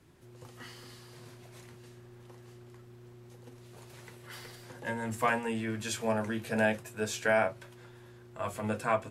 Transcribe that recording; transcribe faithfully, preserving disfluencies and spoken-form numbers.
And then finally you just want to reconnect the strap uh, from the top of